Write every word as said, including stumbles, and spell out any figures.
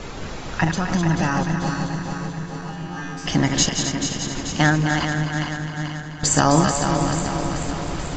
I'm talking about connection and ourselves.